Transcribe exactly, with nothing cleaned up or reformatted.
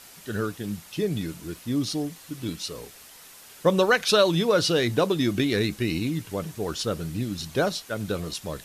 and her continued refusal to do so. From the Rexel U S A W B A P twenty-four seven News Desk, I'm Dennis Martin.